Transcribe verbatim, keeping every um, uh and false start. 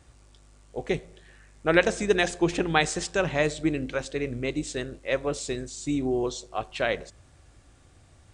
Okay. Now let us see the next question. My sister has been interested in medicine ever since she was a child.